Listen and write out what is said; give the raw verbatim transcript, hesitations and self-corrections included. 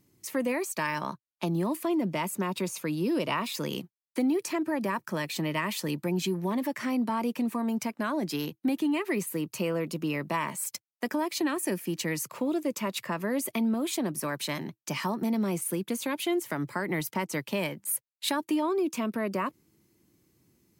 It's for their style, and you'll find the best mattress for you at Ashley. The new Tempur-Adapt collection at Ashley brings you one-of-a-kind body-conforming technology, making every sleep tailored to be your best. The collection also features cool-to-the-touch covers and motion absorption to help minimize sleep disruptions from partners, pets, or kids. Shop the all-new Tempur-Adapt